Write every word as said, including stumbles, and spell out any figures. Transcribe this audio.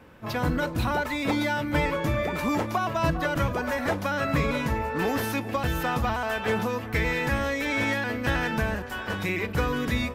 जनथारिया में धूपवा जरवले बानी मुस पर सवार होके आई अंगना हे गौरी।